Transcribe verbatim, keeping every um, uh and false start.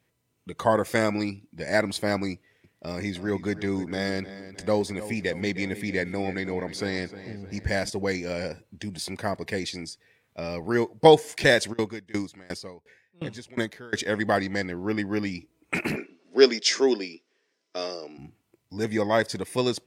the Carter family, the Adams family. Uh, he's a real good dude, man. To those in the feed that maybe in the feed that know him, they know what I'm saying. He passed away uh, due to some complications. Uh, real, both cats, real good dudes, man. So I just want to encourage everybody, man, to really, really, really, truly um, live your life to the fullest